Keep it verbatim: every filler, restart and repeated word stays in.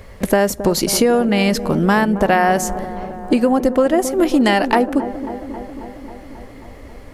estas posiciones, con mantras, y como te podrás imaginar, hay